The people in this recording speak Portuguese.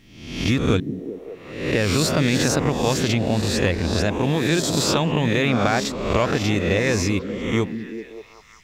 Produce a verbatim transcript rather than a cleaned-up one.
É justamente essa proposta de encontros técnicos, né? Promover discussão, promover embate, troca de ideias e, e